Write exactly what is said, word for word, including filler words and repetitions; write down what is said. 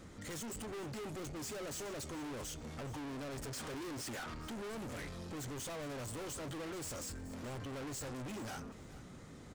Jesús tuvo un tiempo especial a solas con Dios. Al culminar esta experiencia, tuvo hambre, pues gozaba de las dos naturalezas, la naturaleza divina